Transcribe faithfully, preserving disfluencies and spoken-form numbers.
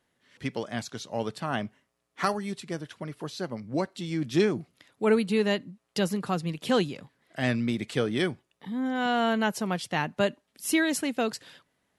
People ask us all the time, how are you together twenty-four seven? What do you do? What do we do that doesn't cause me to kill you? And me to kill you? Uh, not so much that. But seriously, folks,